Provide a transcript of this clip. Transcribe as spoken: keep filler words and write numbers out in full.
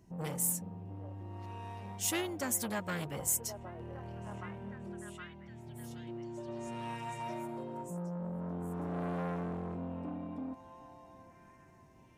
Miss. Schön, dass du dabei bist.